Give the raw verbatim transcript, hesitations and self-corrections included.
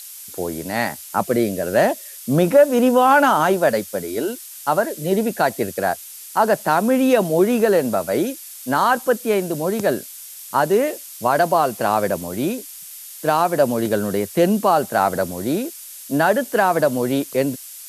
போயின அப்படிங்கிறத மிக விரிவான ஆய்வடைப்படையில் அவர் நிறுவி காட்டியிருக்கிறார். ஆக தமிழிய மொழிகள் என்பவை நாற்பத்தி ஐந்து மொழிகள். அது வடபால் திராவிட மொழி, திராவிட மொழிகளுடைய தென்பால் திராவிட மொழி, நடு திராவிட மொழி என்று